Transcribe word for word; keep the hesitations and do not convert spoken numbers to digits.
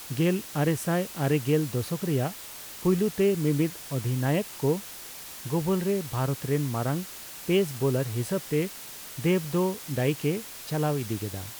ᱜᱮᱞ ᱟᱨᱮᱥᱟᱭ ᱟᱨᱮᱜᱮᱞ ᱫᱚᱥᱚᱠ ᱨᱮᱭᱟᱜ ᱯᱩᱭᱞᱩ ᱛᱮ ᱢᱤᱢᱤᱫ ᱚᱫᱷᱤᱱᱟᱭᱚᱠ ᱠᱚ ᱜᱚᱵᱚᱞᱨᱮ ᱵᱷᱟᱨᱚᱛ ᱨᱮᱱ ᱢᱟᱨᱟᱝ ᱯᱮᱥ ᱵᱳᱞᱟᱨ ᱦᱤᱥᱟᱹᱵ ᱛᱮ ᱫᱮᱵᱽ ᱫᱚ ᱫᱟᱹᱭᱤᱠ ᱮ ᱪᱟᱞᱟᱣ ᱤᱫᱤ ᱠᱮᱫᱟ ᱾